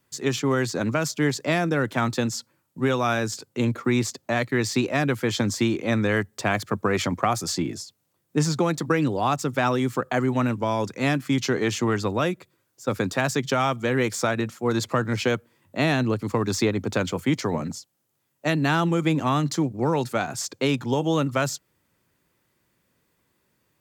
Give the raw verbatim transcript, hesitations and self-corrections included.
issuers, investors, and their accountants realized increased accuracy and efficiency in their tax preparation processes. This is going to bring lots of value for everyone involved and future issuers alike. It's a fantastic job. Very excited for this partnership and looking forward to see any potential future ones. And now moving on to WorldVest, a global investment